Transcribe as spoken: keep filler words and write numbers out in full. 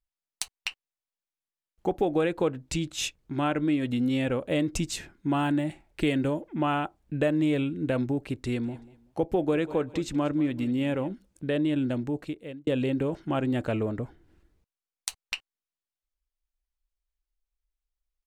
Kopogore kod tich mar miyo ji nyiero, en tich mane kendo ma Daniel Ndambuki timo? Kopogore kod tich mar miyo ji nyiero, Daniel Ndambuki en jalendo mar nyakalondo.